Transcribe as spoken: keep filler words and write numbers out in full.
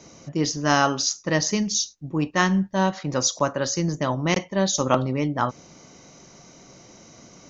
des dels tres-cents vuitanta fins als quatre-cents deu metres sobre el nivell del mar.